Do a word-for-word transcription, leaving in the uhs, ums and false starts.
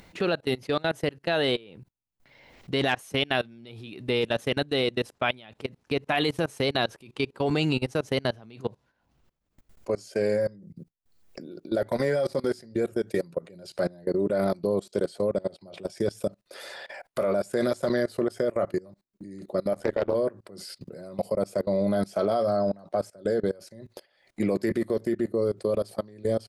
mucho la atención acerca de, de las cenas, meji- de las cenas de, de España. ¿Qué, qué tal esas cenas? ¿Qué, qué comen en esas cenas, amigo? Pues eh, la comida es donde se invierte tiempo aquí en España, que dura dos, tres horas más la siesta. Para las cenas también suele ser rápido. Y cuando hace calor, pues eh, a lo mejor hasta con una ensalada, una pasta leve, así. Y lo típico, típico de todas las familias,